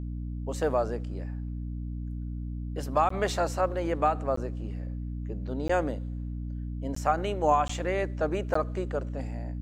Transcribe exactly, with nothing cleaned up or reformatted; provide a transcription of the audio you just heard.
اسے واضح کیا ہے۔ اس باب میں شاہ صاحب نے یہ بات واضح کی ہے کہ دنیا میں انسانی معاشرے تبھی ترقی کرتے ہیں